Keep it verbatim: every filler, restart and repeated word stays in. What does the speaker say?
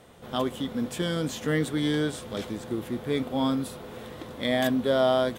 how we keep them in tune, strings we use, like these goofy pink ones, and uh,